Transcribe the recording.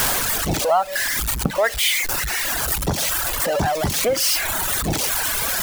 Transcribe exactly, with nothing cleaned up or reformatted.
block, torch, go out like this,